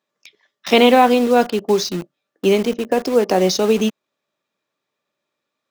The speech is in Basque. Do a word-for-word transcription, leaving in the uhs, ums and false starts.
Genero aginduak ikusi, identifikatu eta desobeditu daitezke.